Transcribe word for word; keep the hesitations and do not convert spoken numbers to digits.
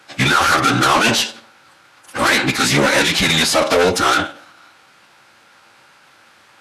You now have the knowledge, right? Because you were educating yourself the whole time.